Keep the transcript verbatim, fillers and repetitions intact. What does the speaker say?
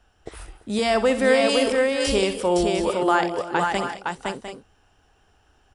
Yeah, we're very, yeah, we're very careful. careful. Like, like I think, I think. I think